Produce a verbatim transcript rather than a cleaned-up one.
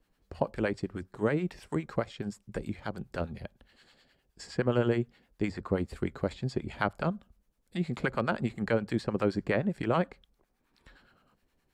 populated with grade three questions that you haven't done yet. Similarly, these are grade three questions that you have done. You can click on that and you can go and do some of those again if you like.